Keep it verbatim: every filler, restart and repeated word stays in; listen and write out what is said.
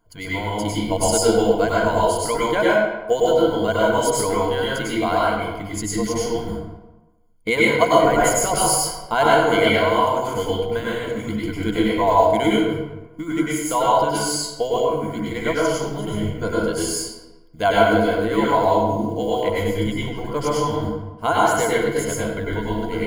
Tvilsomme verbalspråket og det nonverbale språket til hver enkelt situasjon. En arbeidsplass er en arena for folk med ulik kulturell bakgrunn, ulik status og ulike relasjoner møtes. Det er nødvendig å ha god og effektiv kommunikasjon. Her ser du et eksempel på noen